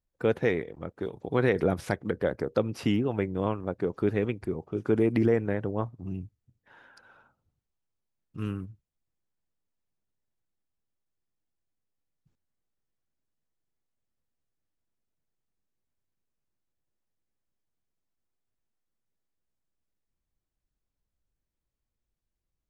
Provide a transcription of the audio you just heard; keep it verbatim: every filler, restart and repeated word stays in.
cơ thể, và kiểu cũng có thể làm sạch được cả kiểu tâm trí của mình đúng không, và kiểu cứ thế mình kiểu cứ cứ đi, đi lên đấy đúng không. Ừ. Ừ.